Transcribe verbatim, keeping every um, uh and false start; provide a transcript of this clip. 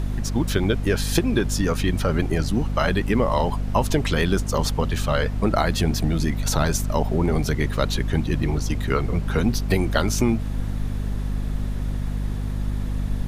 gut findet. Ihr findet sie auf jeden Fall, wenn ihr sucht, beide immer auch auf den Playlists auf Spotify und iTunes Music. Das heißt, auch ohne unser Gequatsche könnt ihr die Musik hören und könnt den ganzen